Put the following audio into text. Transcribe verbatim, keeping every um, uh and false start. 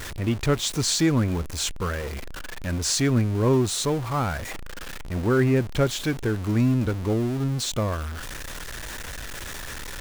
and he touched the ceiling with the spray, and the ceiling rose so high, and where he had touched it there gleamed a golden star.